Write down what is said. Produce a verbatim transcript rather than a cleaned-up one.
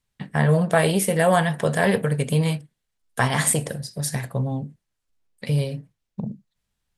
En algún país el agua no es potable porque tiene parásitos, o sea, es como, eh,